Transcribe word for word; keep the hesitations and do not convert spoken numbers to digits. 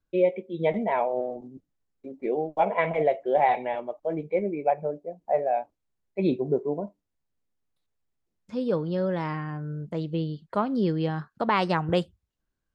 cái cái chi nhánh nào, kiểu quán ăn hay là cửa hàng nào mà có liên kết với VBank thôi chứ, hay là cái gì cũng được luôn á? Thí dụ như là tại vì có nhiều, có ba dòng đi,